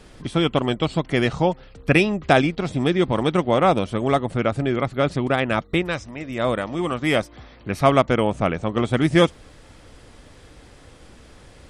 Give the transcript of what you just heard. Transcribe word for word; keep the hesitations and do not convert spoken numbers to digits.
Episodio tormentoso que dejó treinta litros y medio por metro cuadrado, según la Confederación Hidrográfica del Segura, en apenas media hora. Muy buenos días, les habla Pedro González. Aunque los servicios